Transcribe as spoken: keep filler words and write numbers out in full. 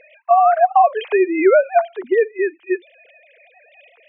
Oh, obviously the U S has to get it. It's